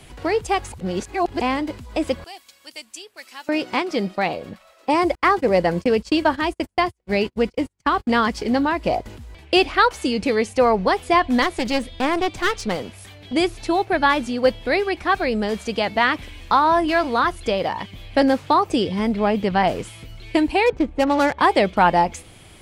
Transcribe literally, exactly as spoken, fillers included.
Braytex Mistral Band is equipped with a deep recovery engine frame and algorithm to achieve a high success rate which is top-notch in the market. It helps you to restore WhatsApp messages and attachments. This tool provides you with three recovery modes to get back all your lost data from the faulty Android device. Compared to similar other products,